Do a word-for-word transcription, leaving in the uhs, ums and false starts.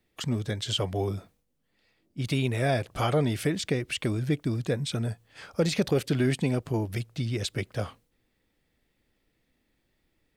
voksenuddannelsesområde. Ideen er, at parterne i fællesskab skal udvikle uddannelserne, og de skal drøfte løsninger på vigtige aspekter.